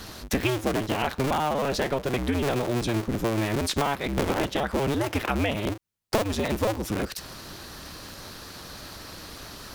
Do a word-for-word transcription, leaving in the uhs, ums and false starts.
drie voor dit jaar. Normaal uh, zeg ik altijd, ik doe niet aan de onzin goede voornemens, maar ik wil dit jaar gewoon lekker aan mee. Komen ze in vogelvlucht.